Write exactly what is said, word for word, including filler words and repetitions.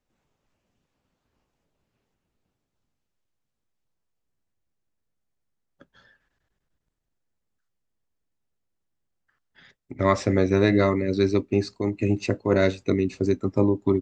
Nossa, mas é legal, né? Às vezes eu penso como que a gente tinha coragem também de fazer tanta loucura